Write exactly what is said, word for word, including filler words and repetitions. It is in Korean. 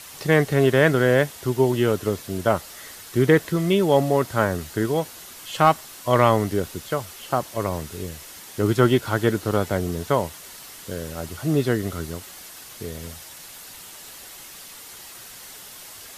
텐앤텐일의 노래 두 곡 이어 들었습니다. Do That To Me One More Time 그리고 Shop Around 였었죠. Shop Around. 예. 여기저기 가게를 돌아다니면서 예, 아주 합리적인 가격. 예.